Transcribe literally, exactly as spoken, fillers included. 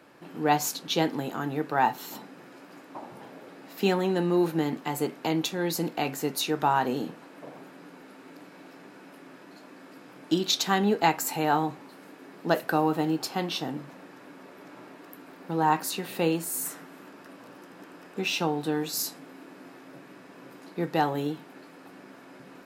Rest gently on your breath, feeling the movement as it enters and exits your body. Each time you exhale, let go of any tension. Relax your face, your shoulders, your belly,